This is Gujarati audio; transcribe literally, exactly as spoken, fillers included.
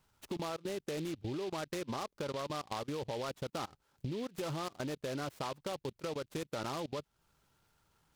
કુમારને તેની ભૂલો માટે માફ કરવામાં આવ્યો હોવા છતાં નૂરજહાં અને તેના સાવકા પુત્ર વચ્ચે તણાવ